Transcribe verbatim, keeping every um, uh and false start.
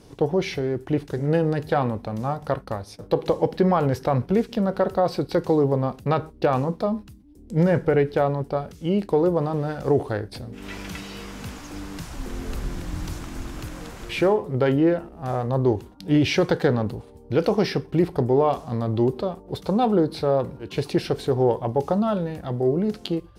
того, що плівка не натягнута на каркасі. Тобто оптимальний стан плівки на каркасі – це коли вона натягнута, не перетягнута і коли вона не рухається. Що дає надув? І що таке надув? Для того, щоб плівка була надута, встановлюються частіше всього або канальні, або улітки,